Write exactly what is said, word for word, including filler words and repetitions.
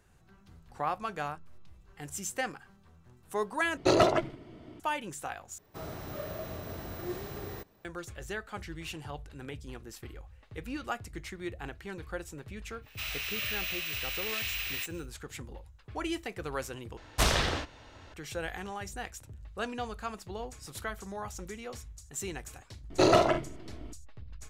Krav Maga, and Sistema for grand fighting styles. Members, as their contribution helped in the making of this video. If you'd like to contribute and appear in the credits in the future, the Patreon page is Godzilla Rex and it's in the description below. What do you think of the Resident Evil? Or should I analyze next? Let me know in the comments below, subscribe for more awesome videos, and see you next time.